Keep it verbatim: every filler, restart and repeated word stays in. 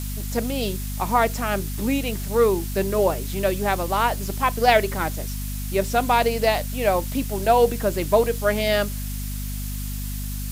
to me, a hard time bleeding through the noise. You know, you have a lot, there's a popularity contest. You have somebody that, you know, people know because they voted for him.